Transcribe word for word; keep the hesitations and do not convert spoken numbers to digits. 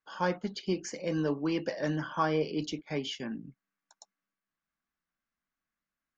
Hypertext and the Web in Higher Education.